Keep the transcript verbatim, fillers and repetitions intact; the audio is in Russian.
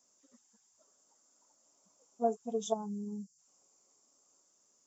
воздержание